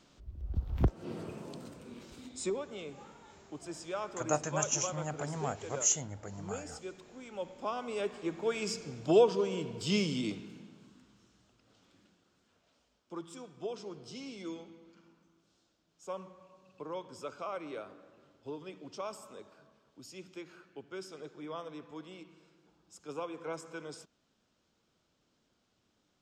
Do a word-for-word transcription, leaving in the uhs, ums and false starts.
Когда ты начнешь меня понимать? Вообще не понимаю. Мы святкуємо пам'ять якоїсь Божої дії. Про цю Божу дію сам пророк Захарія, головний учасник усіх тих описаних у Євангелії подій, сказав якраз тими словами.